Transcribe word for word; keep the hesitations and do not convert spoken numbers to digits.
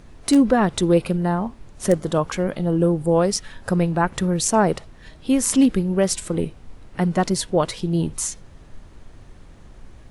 "Too bad to wake him now," said the doctor in a low voice, coming back to her side. "He is sleeping restfully, and that is what he needs."